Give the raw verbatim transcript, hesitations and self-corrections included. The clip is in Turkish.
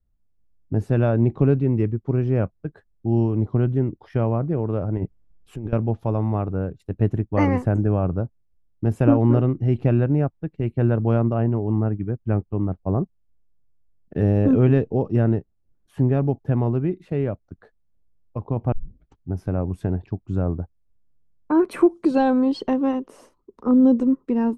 Mesela Nickelodeon diye bir proje yaptık. Bu Nickelodeon kuşağı vardı ya, orada hani Sünger Bob falan vardı. İşte Patrick vardı, Evet. Sandy vardı. Hı Mesela hı. onların heykellerini yaptık. Heykeller boyandı aynı onlar gibi. Planktonlar falan. Hı Ee, hı. öyle o yani Sünger Bob temalı bir şey yaptık. Aquapark mesela bu sene çok güzeldi. Aa, çok güzelmiş. Evet. Anladım biraz